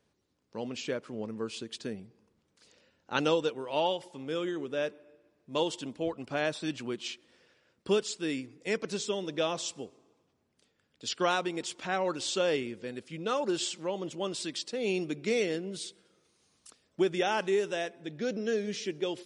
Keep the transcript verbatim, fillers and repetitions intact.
Romans chapter one and verse sixteen. I know that we're all familiar with that most important passage, which puts the impetus on the gospel, describing its power to save. And if you notice, Romans one sixteen begins with the idea that the good news should go